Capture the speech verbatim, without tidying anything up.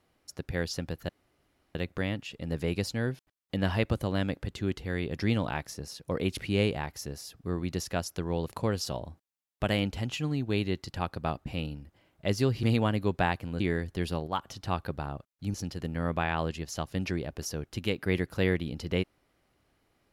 the parasympathetic branch in the vagus nerve, and the hypothalamic pituitary adrenal axis, or H P A axis, where we discussed the role of cortisol. But I intentionally waited to talk about pain. As you'll hear, you may want to go back and listen here. There's a lot to talk about. You listen to the Neurobiology of Self-Injury episode to get greater clarity in today's